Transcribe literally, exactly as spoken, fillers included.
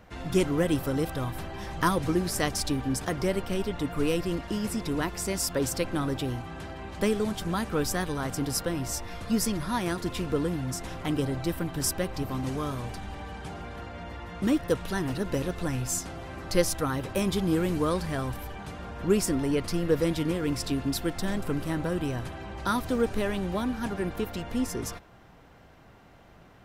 Get ready for liftoff. Our BlueSat students are dedicated to creating easy-to-access space technology. They launch microsatellites into space using high-altitude balloons and get a different perspective on the world. Make the planet a better place. Test drive Engineering World Health. Recently, a team of engineering students returned from Cambodia after repairing one hundred fifty pieces